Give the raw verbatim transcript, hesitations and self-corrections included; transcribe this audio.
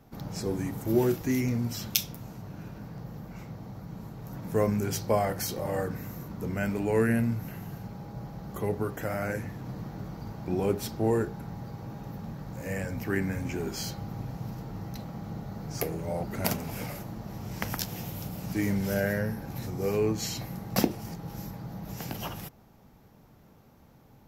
So the four themes from this box are The Mandalorian, Cobra Kai, Bloodsport, and Three Ninjas. So all kind of theme there for those.